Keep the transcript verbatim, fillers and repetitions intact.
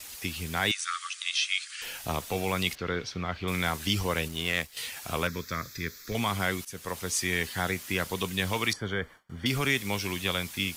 tých najzávažnejších povolaní, ktoré sú náchylné na vyhorenie, lebo tá, tie pomáhajúce profesie, charity a podobne. Hovorí sa, že vyhorieť môžu ľudia len tí,